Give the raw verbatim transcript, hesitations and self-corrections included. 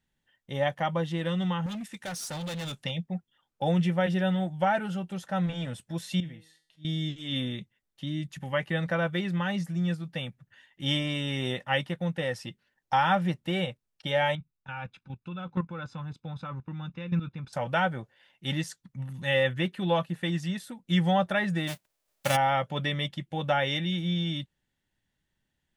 é, acaba gerando uma ramificação da linha do tempo, onde vai gerando vários outros caminhos possíveis, que, que tipo, vai criando cada vez mais linhas do tempo. E aí o que acontece? A A V T, que é a, a, tipo, toda a corporação responsável por manter a linha do tempo saudável, eles é, vê que o Loki fez isso e vão atrás dele, para poder meio que podar ele e